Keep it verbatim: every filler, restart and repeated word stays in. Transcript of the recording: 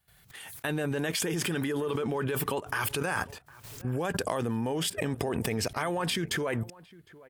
And then the next day is going to be a little bit more difficult after that. What are the most important things? I want you to